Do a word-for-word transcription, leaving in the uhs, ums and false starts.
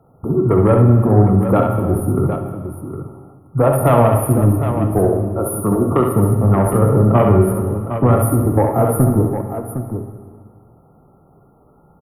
the revenue goal you've got for this year. That's how I see people, that's for me personally, and also in others, when I see people, I think it, I think it.